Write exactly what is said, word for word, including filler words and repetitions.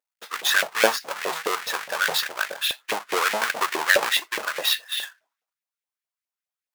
responsables de les dotze de les setmanes, incloent les madrugades i remeses.